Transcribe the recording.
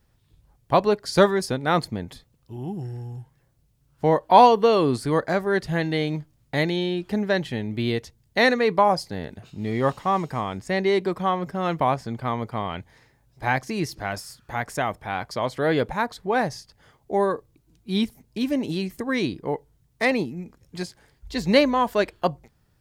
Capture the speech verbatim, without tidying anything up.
Public service announcement. Ooh. For all those who are ever attending any convention, be it Anime Boston, New York Comic Con, San Diego Comic Con, Boston Comic Con, PAX East, PAX, PAX South, PAX Australia, PAX West, or e- even E three, or any, just just name off like a